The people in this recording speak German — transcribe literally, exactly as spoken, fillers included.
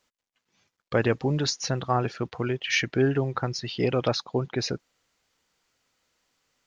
Bei der Bundeszentrale für politische Bildung kann sich jeder das Grundgesetz